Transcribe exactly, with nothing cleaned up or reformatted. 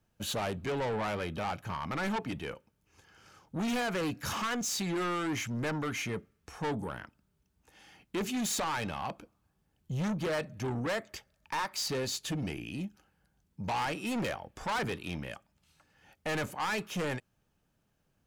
website, Bill O'Reilly dot com, and I hope you do. We have a concierge membership program. If you sign up, you get direct access to me by email, private email. And if I can